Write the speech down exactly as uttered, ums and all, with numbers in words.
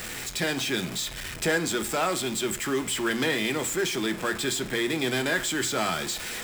Tensions. Tens of thousands of troops remain officially participating in an exercise